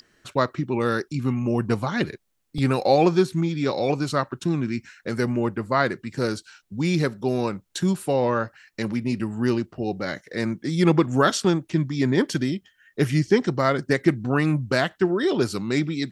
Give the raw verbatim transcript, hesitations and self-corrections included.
That's why people are even more divided. You know, all of this media, all of this opportunity, and they're more divided because we have gone too far and we need to really pull back. And, you know, but wrestling can be an entity, if you think about it, that could bring back the realism. Maybe it